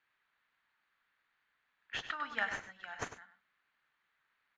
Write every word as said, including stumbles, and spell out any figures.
Что ясно, ясно?